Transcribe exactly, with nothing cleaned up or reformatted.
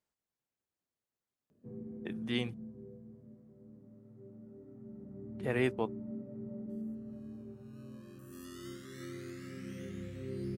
اديني. يا ريت والله.